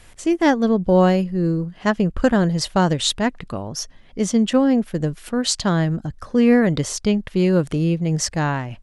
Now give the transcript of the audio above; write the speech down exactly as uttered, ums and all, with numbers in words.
See that little boy who, having put on his father's spectacles, is enjoying for the first time a clear and distinct view of the evening sky.